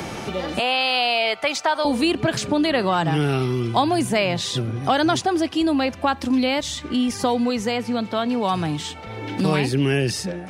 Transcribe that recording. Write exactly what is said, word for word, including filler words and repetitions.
É, tem estado a ouvir para responder agora. Ó oh, Moisés, ora, nós estamos aqui no meio de quatro mulheres e só o Moisés e o António homens, não pois, é? Mas